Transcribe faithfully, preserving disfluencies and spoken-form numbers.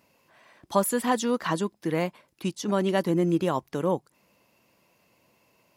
버스 사주 가족들의 뒷주머니가 되는 일이 없도록